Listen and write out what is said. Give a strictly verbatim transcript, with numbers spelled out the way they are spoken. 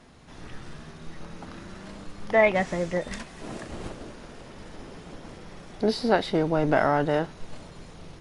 There you go, saved it. This is actually a way better idea.